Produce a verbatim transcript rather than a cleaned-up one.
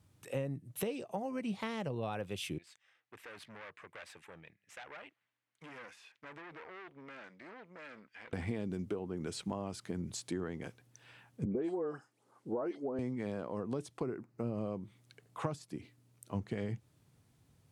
And they already had a lot of issues with those more progressive women. Is that right? Yes. Now, they were the old men. The old men had a hand in building this mosque and steering it. And they were right-wing, or let's put it, uh, crusty, okay?